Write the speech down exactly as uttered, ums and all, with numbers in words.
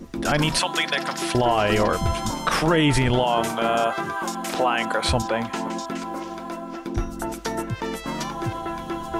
I need something that can fly, or crazy long uh, plank or something.